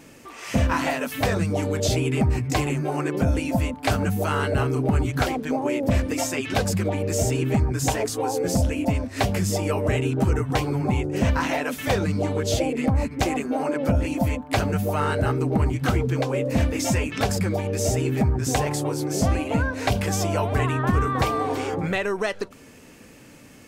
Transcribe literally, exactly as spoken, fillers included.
I had a feeling you were cheating, didn't want to believe it. Come to find I'm the one you're creeping with. They say looks can be deceiving, the sex was misleading, cause he already put a ring on it. I had a feeling you were cheating, didn't want to believe it. Come to find I'm the one you're creeping with. They say looks can be deceiving, the sex was misleading, cause he already put a ring on it. Met her at the